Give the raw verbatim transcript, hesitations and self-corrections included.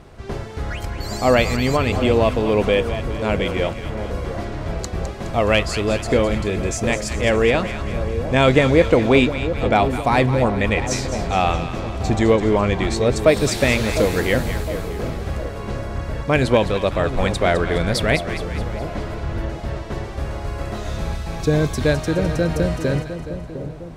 Alright, and you want to heal up a little bit. Not a big deal. Alright, so let's go into this next area. Now again, we have to wait about five more minutes um, to do what we want to do. So let's fight this Fang that's over here. Might as well build up our points while we're doing this, right? Dun, dun, dun, dun, dun, dun, dun, dun.